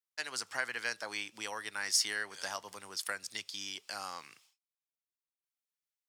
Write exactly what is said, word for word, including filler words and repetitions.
And it was a private event that we we organized here with yeah. the help of one of his friends, Nikki. Um,